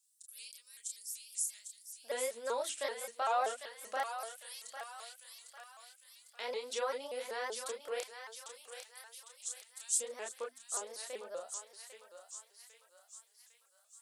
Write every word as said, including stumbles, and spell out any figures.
There is no strength in power, but and in joining his hands to pray, Shin had put on his finger.